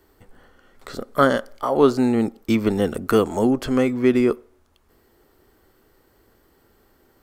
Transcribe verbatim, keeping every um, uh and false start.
Cause I I wasn't even, even in a good mood to make video.